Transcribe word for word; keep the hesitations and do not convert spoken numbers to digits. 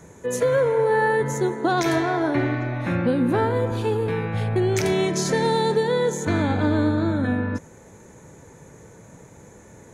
Two worlds apart, but right here in each other's arms.